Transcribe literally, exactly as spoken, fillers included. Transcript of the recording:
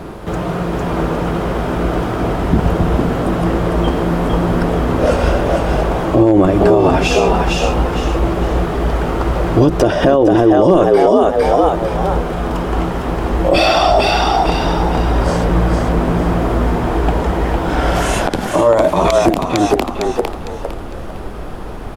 Oh my gosh. What the hell? I look. All right. All right.